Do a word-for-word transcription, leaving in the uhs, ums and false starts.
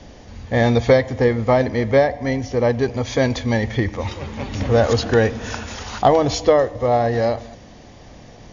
And the fact that they've invited me back means that I didn't offend too many people. So that was great. I want to start by uh,